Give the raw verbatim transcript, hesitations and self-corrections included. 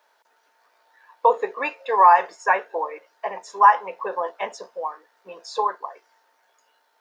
Both the Greek-derived xiphoid and its Latin equivalent ensiform mean sword-like.